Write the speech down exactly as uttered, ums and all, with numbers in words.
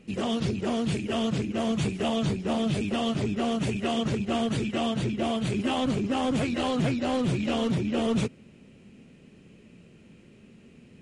Iran, Iran, Iran, Iran, Iran, Iran, Iran, Iran, Iran, Iran, Iran, Iran, Iran, Iran, Iran, Iran, Iran, Iran, Iran.